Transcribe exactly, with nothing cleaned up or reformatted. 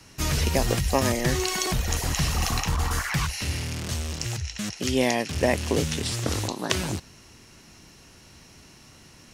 Take out the fire. Yeah, that glitch is still around.